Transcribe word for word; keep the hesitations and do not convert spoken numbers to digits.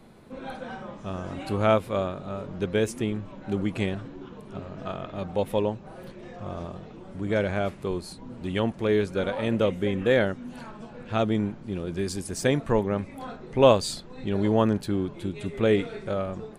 uh, to have uh, uh, the best team that we can uh, at Buffalo. Uh, we got to have those the young players that end up being there, having, you know, this is the same program, plus, you know, we want them to to to play uh,